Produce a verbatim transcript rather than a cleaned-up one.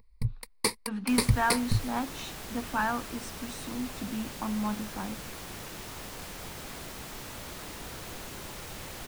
If these values match, the file is presumed to be unmodified.